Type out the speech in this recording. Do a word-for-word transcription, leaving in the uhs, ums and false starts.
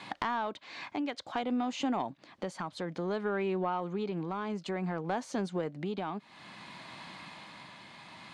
out and gets quite emotional. This helps her delivery while reading lines during her lessons with Bi-dong.